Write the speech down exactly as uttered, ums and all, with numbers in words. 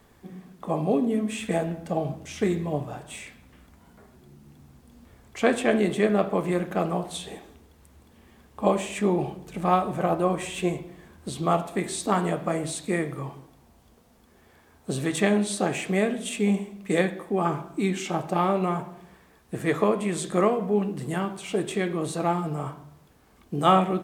komunię świętą przyjmować. Trzecia niedziela po Wielkanocy. Kościół trwa w radości zmartwychwstania Pańskiego. Zwycięzca śmierci, piekła i szatana wychodzi z grobu dnia trzeciego z rana. Naród